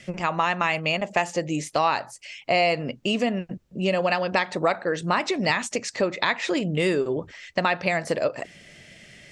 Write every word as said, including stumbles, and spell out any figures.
how my mind manifested these thoughts. And even, you know, when I went back to Rutgers, my gymnastics coach actually knew that my parents had